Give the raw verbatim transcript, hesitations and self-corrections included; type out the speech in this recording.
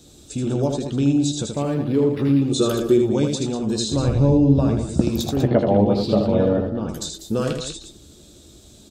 If you know what it means to find your dreams, I've been waiting on this my whole life. These dreams pick up all this stuff later. Night, night.